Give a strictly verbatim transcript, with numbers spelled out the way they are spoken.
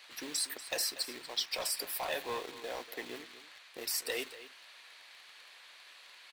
Jews' capacity was justifiable in their opinion, they state,